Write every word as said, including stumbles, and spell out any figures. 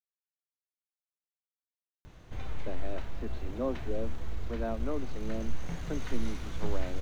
The half-tipsy Nozdrev, without noticing them, continued his harangue.